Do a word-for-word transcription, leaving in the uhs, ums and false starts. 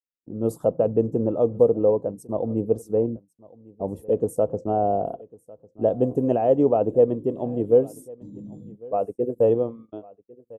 النسخه بتاعت بنتن الاكبر اللي هو كان اسمها اومني فيرس باين، او مش فاكر الصراحه اسمها، لا بنتن العادي وبعد كده بنتن اومني فيرس، بعد كده تقريبا